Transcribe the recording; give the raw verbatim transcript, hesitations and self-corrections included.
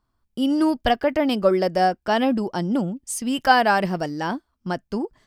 ಇನ್ನೂ ಪ್ರಕಟಣೆಗೊಳ್ಳದ ಕರಡು ಅನ್ನು ಸ್ವೀಕಾರಾರ್ಹವಲ್ಲ ಮತ್ತು